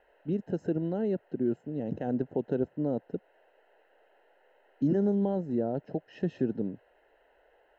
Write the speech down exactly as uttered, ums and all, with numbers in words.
bir tasarımlar yaptırıyorsun. Yani kendi fotoğrafını atıp. İnanılmaz ya. Çok şaşırdım.